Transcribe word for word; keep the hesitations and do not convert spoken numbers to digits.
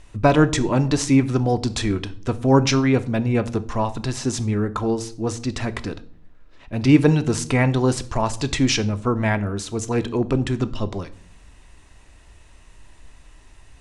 Better to undeceive the multitude, the forgery of many of the prophetess's miracles was detected, and even the scandalous prostitution of her manners was laid open to the public.